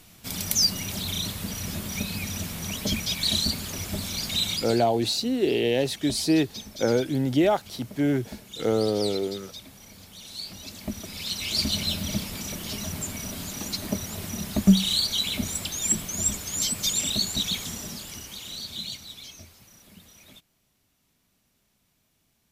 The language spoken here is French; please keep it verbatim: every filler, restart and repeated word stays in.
Euh, la Russie, et est-ce que c'est euh, une guerre qui peut euh,